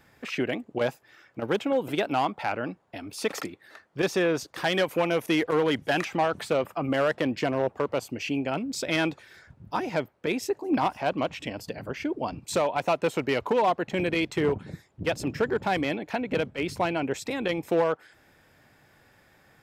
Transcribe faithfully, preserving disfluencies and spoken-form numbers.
shooting with an original Vietnam pattern M sixty. This is kind of one of the early benchmarks of American general purpose machine guns, and I have basically not had much chance to ever shoot one. So I thought this would be a cool opportunity to get some trigger time in and kind of get a baseline understanding for